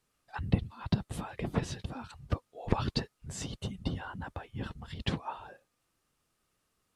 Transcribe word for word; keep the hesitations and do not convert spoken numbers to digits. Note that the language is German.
An den Marterpfahl gefesselt waren, beobachteten sie die Indianer bei ihrem Ritual.